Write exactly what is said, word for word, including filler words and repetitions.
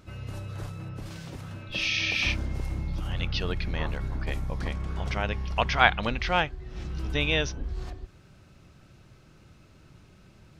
Shh. Find and kill the commander. Okay, okay. I'll try to. I'll try. I'm gonna try. The thing is,